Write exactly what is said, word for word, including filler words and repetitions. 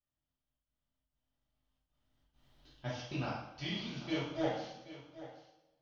афина ты sberbox